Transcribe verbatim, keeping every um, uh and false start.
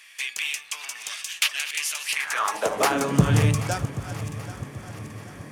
Он добавил нули.